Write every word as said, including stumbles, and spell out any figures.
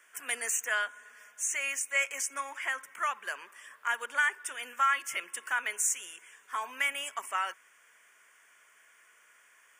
Minister says there is no health problem. I would like to invite him to come and see how many of our